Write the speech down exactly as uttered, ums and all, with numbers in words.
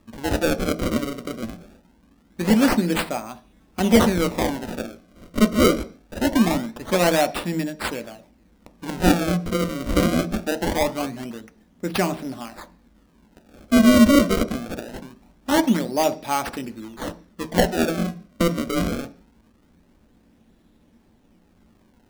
If you listened this far, I'm guessing you're following the show. Take a moment to fill out our two-minute survey. Episode one hundred with Jonathan Heiss. I reckon you'll love past interviews.